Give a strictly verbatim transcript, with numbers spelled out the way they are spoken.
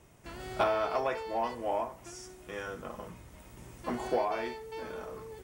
Uh, I like long walks, and um, I'm quiet, and um,